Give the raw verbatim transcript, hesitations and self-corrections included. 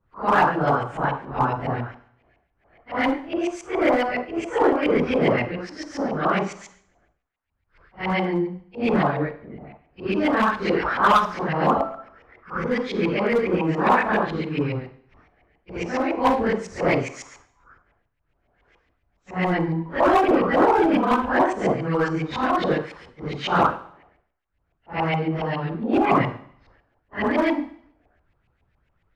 quite a lot fight for five down. And it's still, it's still with the dinner, it was just so nice. And, you know, you didn't have to ask for help, because literally everything is right in front of you. It's a very open space. And there was only, there was only one person who was in charge of the shop. And, um, yeah. And then,